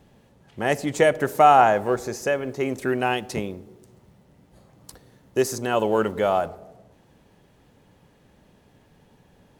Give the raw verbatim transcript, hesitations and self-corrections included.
Matthew chapter five, verses seventeen through nineteen. This is now the Word of God.